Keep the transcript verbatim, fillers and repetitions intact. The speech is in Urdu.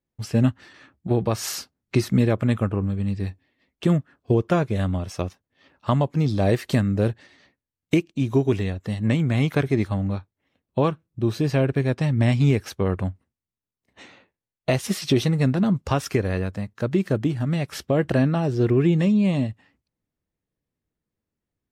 اس سے نا وہ بس کس میرے اپنے کنٹرول میں بھی نہیں تھے. کیوں ہوتا کیا ہے ہمارے ساتھ, ہم اپنی لائف کے اندر ایک ایگو کو لے آتے ہیں, نہیں میں ہی کر کے دکھاؤں گا, اور دوسری سائڈ پہ کہتے ہیں میں ہی ایکسپرٹ ہوں. ایسی سچویشن کے اندر نا ہم پھنس کے رہ جاتے ہیں. کبھی کبھی ہمیں ایکسپرٹ رہنا ضروری نہیں ہے.